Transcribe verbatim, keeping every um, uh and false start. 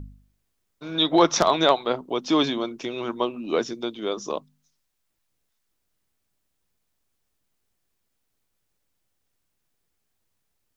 你给我讲讲呗，我就喜欢听什么恶心的角色。